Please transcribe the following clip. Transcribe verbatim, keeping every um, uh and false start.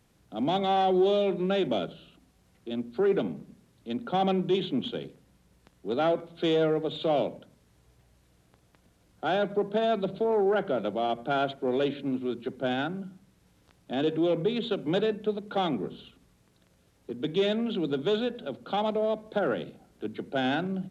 Among our world neighbors, in freedom, in common decency, without fear of assault. I have prepared the full record of our past relations with Japan, and it will be submitted to the Congress. It begins with the visit of Commodore Perry to Japan